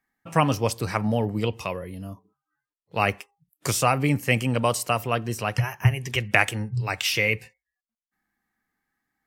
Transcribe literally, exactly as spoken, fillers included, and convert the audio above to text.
promise was to have more willpower, you know, like, because I've been thinking about stuff like this, like I, I need to get back in like shape.